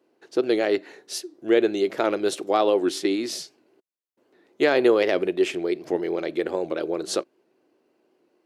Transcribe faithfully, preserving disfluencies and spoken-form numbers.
Something I read in The Economist while overseas. Yeah, I knew I'd have an edition waiting for me when I get home, but I wanted something